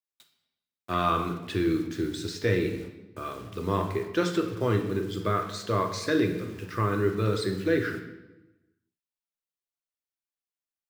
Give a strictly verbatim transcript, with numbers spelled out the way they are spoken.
um, to, to sustain uh, the market, just at the point when it was about to start selling them to try and reverse inflation.